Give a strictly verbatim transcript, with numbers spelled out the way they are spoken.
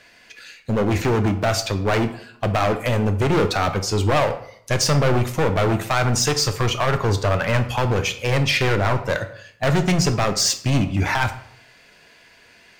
and what we feel would be best to write about, and the video topics as well. That's done by week four. By week five and six, the first article is done and published and shared out there. Everything's about speed. You have